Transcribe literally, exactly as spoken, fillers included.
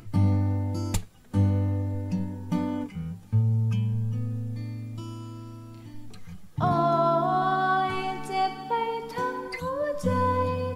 โอ้ยเจ็บไปทั้งหัวใจ